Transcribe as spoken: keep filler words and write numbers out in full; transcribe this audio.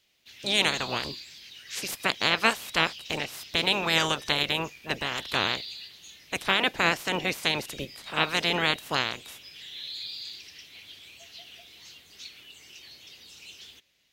You know the one. She's forever stuck in a spinning wheel of dating the bad guy. The kind of person who seems to be covered in red flags.